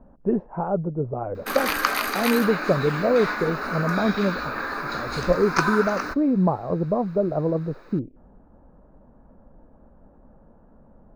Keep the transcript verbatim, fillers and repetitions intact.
This had the desired effect, and we descended very straight on a mountain of ice, which I suppose to be about three miles above the level of the sea.